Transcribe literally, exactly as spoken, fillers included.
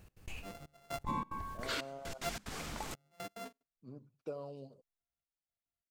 Ah, então,